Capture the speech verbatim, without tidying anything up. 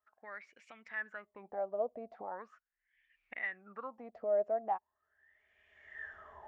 Of course, sometimes I think there are little detours, and little detours are not.